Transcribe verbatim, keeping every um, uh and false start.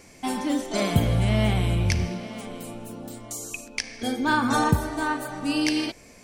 to stay, 'cause my heart's not beating.